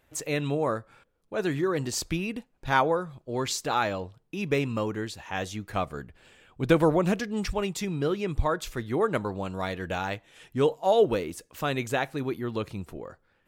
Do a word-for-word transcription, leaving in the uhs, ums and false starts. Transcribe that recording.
and more. Whether you're into speed, power, or style, eBay Motors has you covered. With over one hundred twenty-two million parts for your number one ride or die, you'll always find exactly what you're looking for.